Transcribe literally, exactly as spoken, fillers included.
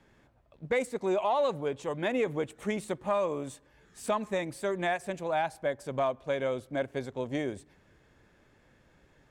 basically all of which, or many of which, presuppose something, certain essential aspects about Plato's metaphysical views.